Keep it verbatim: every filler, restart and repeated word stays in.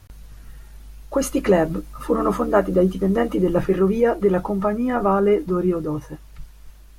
Questi club furono fondati dai dipendenti della ferrovia della Companhia Vale do Rio Doce.